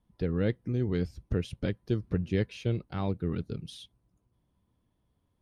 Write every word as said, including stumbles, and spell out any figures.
directly with perspective projection algorithms.